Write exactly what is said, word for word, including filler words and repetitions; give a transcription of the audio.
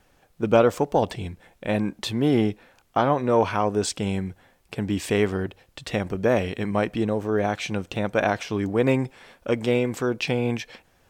the better football team. And to me, I don't know how this game can be favored to Tampa Bay. It might be an overreaction of Tampa actually winning a game for a change.